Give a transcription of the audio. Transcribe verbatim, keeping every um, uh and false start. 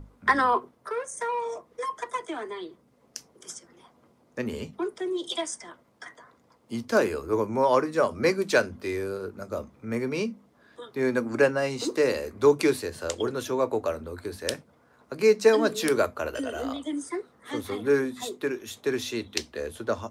あの空想の方ではないですよね。何？本当にいらした方。いたよ。だからもうあれじゃん、めぐちゃんっていうなんかめぐみっていうなんか占いして同級生さ、俺の小学校からの同級生。あげちゃんは中学からだから。そうそうで知ってる知ってるしって言って、それで